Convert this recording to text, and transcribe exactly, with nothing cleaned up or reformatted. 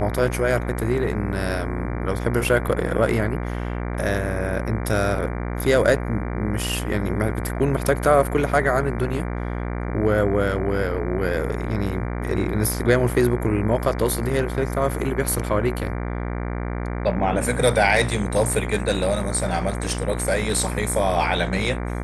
معترض شويه على الحته دي، لان آم، لو تحب اشارك رايي يعني. آه انت في اوقات م- مش يعني ما بتكون محتاج تعرف كل حاجه عن الدنيا، و و و, و يعني الانستجرام والفيسبوك والمواقع التواصل دي هي اللي بتخليك تعرف ايه اللي بيحصل حواليك يعني. طب ما على فكرة ده عادي متوفر جدا، لو انا مثلا عملت اشتراك في اي صحيفة عالمية